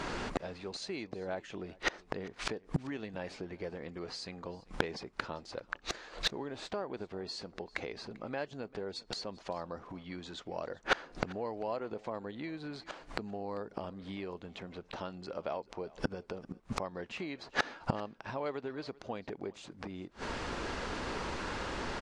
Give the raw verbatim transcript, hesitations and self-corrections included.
as you'll see, they're actually, they fit really nicely together into a single basic concept. So we're going to start with a very simple case. Imagine that there's some farmer who uses water. The more water the farmer uses, the more um, yield in terms of tons of output that the farmer achieves. Um, however, there is a point at which the